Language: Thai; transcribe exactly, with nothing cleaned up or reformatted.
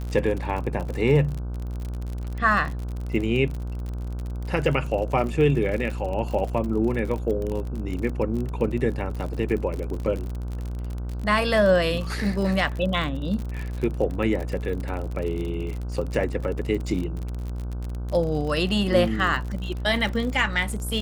จะเดินทางไปต่างประเทศค่ะทีนี้ถ้าจะมาขอความช่วยเหลือเนี่ยขอขอความรู้เนี่ยก็คงหนีไม่พ้นคนที่เดินทางต่างประเทศไปบ่อยแบบคุณเปิ้ลได้เลยคุณบูมอยากไปไหนคือผมไม่อยากจะเดินทางไปสนใจจะไปประเทศจีนโอ้ยดีเลยค่ะพอดีเปิ้ลน่ะเพิ่งกลับมาสิบสี่